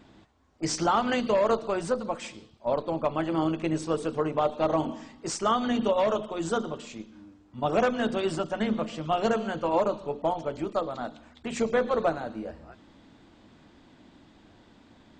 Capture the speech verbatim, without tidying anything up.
इस्लाम ने तो औरत को इज्जत बख्शी, औरतों का मजमा उनकी निस्बत से थोड़ी बात कर रहा हूं। इस्लाम ने तो औरत को इज्जत बख्शी, मगरब ने तो इज्जत नहीं बख्शी। मगरब ने तो औरत को पांव का जूता बना, टिश्यू पेपर बना दिया है।